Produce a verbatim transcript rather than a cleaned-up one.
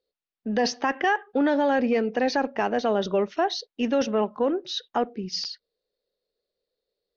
Destaca una galeria amb tres arcades a les golfes i dos balcons al pis.